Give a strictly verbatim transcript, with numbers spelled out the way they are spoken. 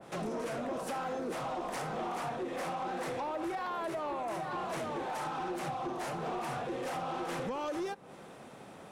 عالی اعلا